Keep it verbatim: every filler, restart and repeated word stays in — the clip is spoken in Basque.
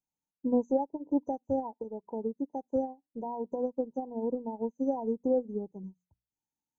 Mezuak enkriptatzea edo kodifikatzea da autodefentsa neurri nagusia adituek diotenez.